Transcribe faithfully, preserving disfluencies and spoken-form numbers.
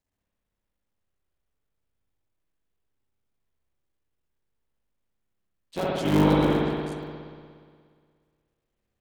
じゃあ中央はどういう字ですか？